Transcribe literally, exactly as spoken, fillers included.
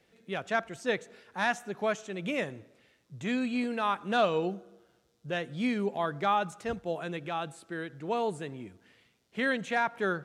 Yeah, chapter six asks the question again, do you not know that you are God's temple and that God's Spirit dwells in you? Here in chapter